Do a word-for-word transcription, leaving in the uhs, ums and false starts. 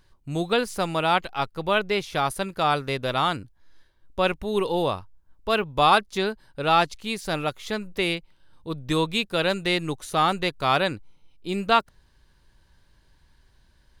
मुगल सम्राट अकबर दे शासनकाल दे दुरान भरपूर होआ, पर बाद इच राजकी संरक्षण ते उद्योगीकरण दे नुकसान दे कारण इं'दा